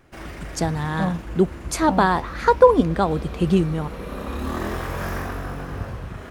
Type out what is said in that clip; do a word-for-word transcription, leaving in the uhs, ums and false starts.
있잖아. 어. 어. 녹차밭 하동인가 어디 되게 유명한